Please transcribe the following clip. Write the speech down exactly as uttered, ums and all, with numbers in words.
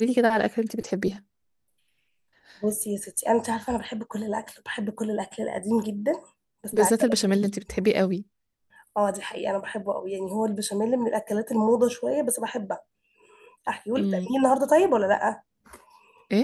قولي كده على أكلة انت بتحبيها. بصي يا ستي، انت عارفه انا بحب كل الاكل، بحب كل الاكل القديم جدا. بس عايزه بالذات البشاميل اللي اقول انت بتحبيه قوي. اه دي حقيقه انا بحبه قوي، يعني هو البشاميل من الاكلات الموضه شويه بس بحبها. احكي لك امم. تعمليه النهارده طيب ولا لا؟ ايه؟